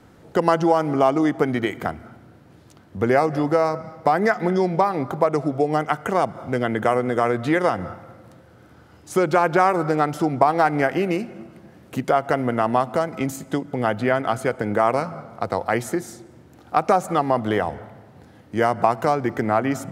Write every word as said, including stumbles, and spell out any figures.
kemajuan melalui pendidikan. Beliau juga banyak menyumbang kepada hubungan akrab dengan negara-negara jiran. Sejajar dengan sumbangannya ini, kita akan menamakan Institut Pengajian Asia Tenggara atau I S I S atas nama beliau. Ia bakal dikenali